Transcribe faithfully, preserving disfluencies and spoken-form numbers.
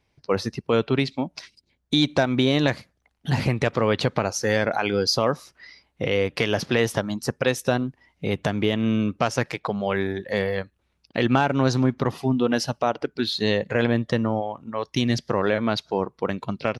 por ese tipo de turismo. Y también la, la gente aprovecha para hacer algo de surf, eh, que las playas también se prestan. Eh, también pasa que como el, eh, el mar no es muy profundo en esa parte, pues eh, realmente no, no tienes problemas por, por encontrar